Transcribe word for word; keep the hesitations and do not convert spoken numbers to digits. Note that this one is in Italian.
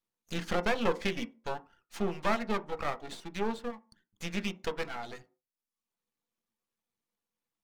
Il fratello Filippo fu un valido avvocato e studioso di diritto penale.